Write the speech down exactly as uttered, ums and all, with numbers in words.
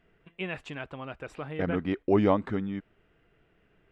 Én ezt csináltam a Tesla helyében. Emögé olyan könnyű